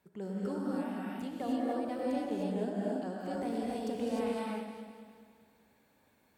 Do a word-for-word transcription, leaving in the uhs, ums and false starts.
Lực lượng cứu hỏa chiến đấu với đám cháy rừng lớn ở phía tây Ethiopia.